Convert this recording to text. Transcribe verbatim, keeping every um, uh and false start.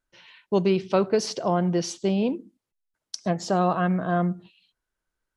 will be focused on this theme. And so I'm um,